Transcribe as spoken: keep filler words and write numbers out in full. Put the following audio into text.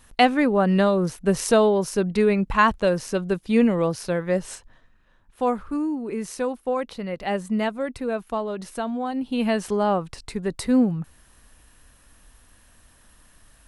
Everyone knows the soul-subduing pathos of the funeral service. For who is so fortunate as never to have followed someone he has loved to the tomb?